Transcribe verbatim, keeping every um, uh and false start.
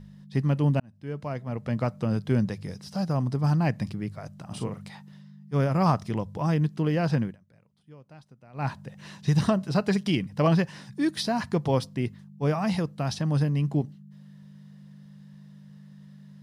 Sitten mä tuun tänne työpaikalle, mä rupean katsomaan näitä työntekijöitä. Se taitaa olla muuten vähän näidenkin vika, että on surkea. Joo, ja rahatkin loppu. Ai, nyt tuli jäsenyyden peruutus. Joo, tästä tää lähtee. Sitten saatte se kiinni. Tavallaan se yksi sähköposti voi aiheuttaa semmoisen niin kuin